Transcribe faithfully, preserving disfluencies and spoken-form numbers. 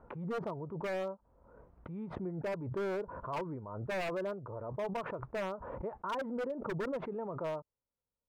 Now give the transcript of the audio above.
कितें सांगू तुका, तीस मिनटां भितर हांव विमानतळा वयल्यान घरा पावपाक शकता हें आयज मेरेन खबर नाशिल्लें म्हाका.